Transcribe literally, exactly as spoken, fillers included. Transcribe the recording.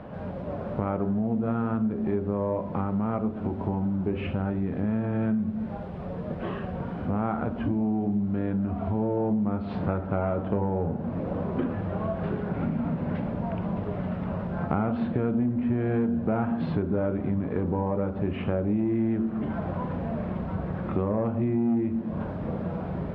فرمودند اذا امرتکم بشیء فأتوا منه ما استطعتم. عرض کردیم که بحث در این عبارت شریف گاهی